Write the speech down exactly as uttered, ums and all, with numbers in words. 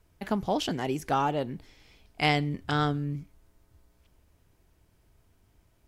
compulsion that he's got, and and um